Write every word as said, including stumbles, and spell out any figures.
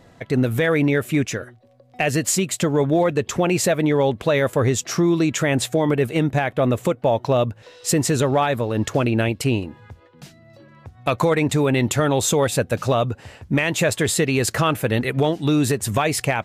in the very near future, as it seeks to reward the twenty-seven-year-old player for his truly transformative impact on the football club since his arrival in twenty nineteen. According to an internal source at the club, Manchester City is confident it won't lose its vice-captain